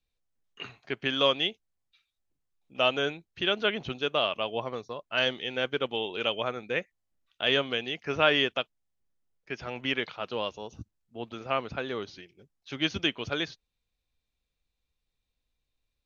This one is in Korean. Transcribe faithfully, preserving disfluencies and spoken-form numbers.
그 빌런이 나는 필연적인 존재다라고 하면서 I'm inevitable이라고 하는데 아이언맨이 그 사이에 딱 그 장비를 가져와서 모든 사람을 살려올 수 있는, 죽일 수도 있고 살릴 수도